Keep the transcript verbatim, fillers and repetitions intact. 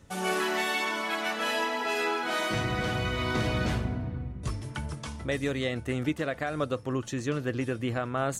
Medio Oriente, inviti alla calma dopo l'uccisione del leader di Hamas